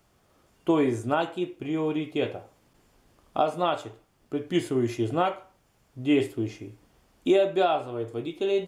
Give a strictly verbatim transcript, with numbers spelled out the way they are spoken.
то есть знаки приоритета, а значит предписывающий знак действующий и обязывает водителей